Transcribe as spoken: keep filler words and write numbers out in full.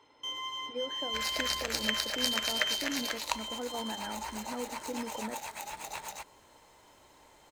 Ljoša ustis Tallinnasse viimase aasta filmideks nagu Halva unenäo ning nõudis filmi kommertsi.